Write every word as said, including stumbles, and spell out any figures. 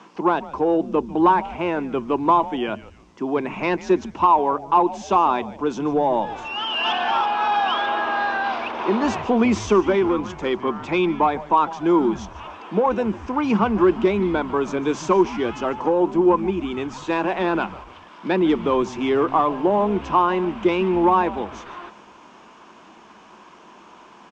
threat called the Black Hand of the Mafia to enhance its power outside prison walls. In this police surveillance tape obtained by Fox News, more than three hundred gang members and associates are called to a meeting in Santa Ana. Many of those here are longtime gang rivals.